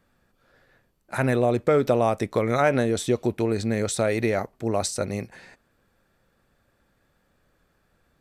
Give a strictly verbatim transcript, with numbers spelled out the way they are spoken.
Hänellä oli pöytälaatikolla, niin aina jos joku tuli sinne jossain ideapulassa, niin